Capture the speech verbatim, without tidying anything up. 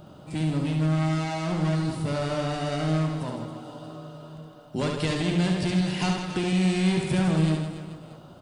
في الغنى والفاقة وكلمة الحق فعل